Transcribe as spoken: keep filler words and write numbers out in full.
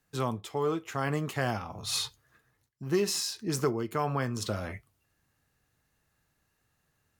on toilet training cows. This is The Week on Wednesday.